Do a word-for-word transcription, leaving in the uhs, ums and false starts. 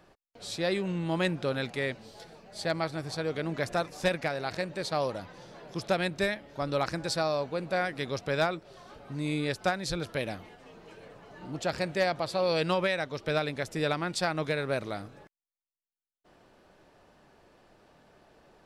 Si hay un momento en el que sea más necesario que nunca estar cerca de la gente es ahora, justamente cuando la gente se ha dado cuenta que Cospedal ni está ni se le espera. Mucha gente ha pasado de no ver a Cospedal en Castilla-La Mancha a no querer verla.